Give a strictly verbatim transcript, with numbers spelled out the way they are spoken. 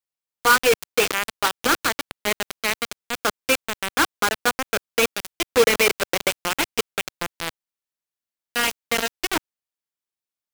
வாங்க எப்படி என்னன்னு பார்க்கலாம். சப்ஸ்கிரைப் பண்ணா மறக்காம சப்ஸ்கிரைப் பண்ணிட்டு கூடவே இருக்க பெல் ஐகானை கிளிக் பண்ணிக்கோங்க. நான் இதை வந்து